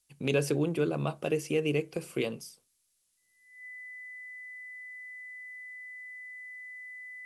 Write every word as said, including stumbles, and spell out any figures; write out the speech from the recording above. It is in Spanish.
Mira, según yo, la más parecida directo es Friends.